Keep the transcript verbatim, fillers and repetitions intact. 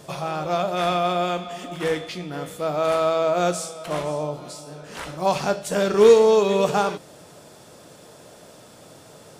حرم یک نفس تا راحت روحم